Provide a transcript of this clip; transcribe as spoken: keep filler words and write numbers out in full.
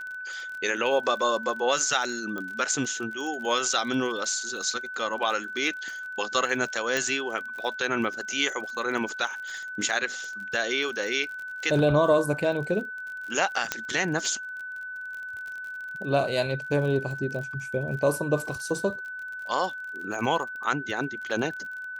يعني اللي هو ب- ب- ب- بوزع الم- برسم الصندوق وبوزع منه أس- اسلاك الكهرباء على البيت. واختار هنا توازي وبحط هنا المفاتيح وبختار هنا مفتاح مش عارف ده ايه وده ايه كده. الاناره قصدك يعني وكده؟ لا في البلان نفسه. لا يعني انت بتعمل ايه تحديدا؟ عشان مش فاهم، انت اصلا ده في تخصصك؟ اه العمارة عندي عندي بلانات.